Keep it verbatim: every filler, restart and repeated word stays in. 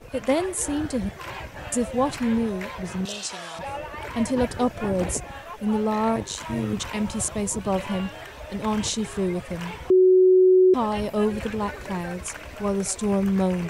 It then seemed to him as if what he knew was not enough, and he looked upwards in the large, huge, empty space above him, and on she flew with him, high over the black clouds, while the storm moaned